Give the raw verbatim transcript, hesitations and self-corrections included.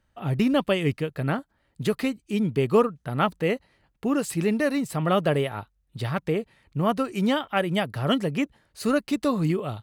ᱟᱹᱰᱤ ᱱᱟᱯᱟᱭ ᱟᱹᱭᱠᱟᱹᱜ ᱠᱟᱱᱟ ᱡᱚᱠᱷᱮᱡ ᱤᱧ ᱵᱮᱜᱚᱨ ᱛᱟᱱᱟᱵ ᱛᱮ ᱯᱩᱨᱟᱹ ᱥᱤᱞᱤᱱᱰᱟᱨ ᱤᱧ ᱥᱟᱢᱲᱟᱣ ᱫᱟᱲᱮᱭᱟᱜᱼᱟ, ᱡᱟᱦᱟᱸᱛᱮ ᱱᱚᱶᱟ ᱫᱚ ᱤᱧᱟᱹᱜ ᱟᱨ ᱤᱧᱟᱹᱜ ᱜᱷᱟᱨᱚᱸᱡᱽ ᱞᱟᱹᱜᱤᱫ ᱥᱩᱨᱚᱠᱠᱷᱤᱛᱚ ᱦᱩᱭᱩᱜᱼᱟ ᱾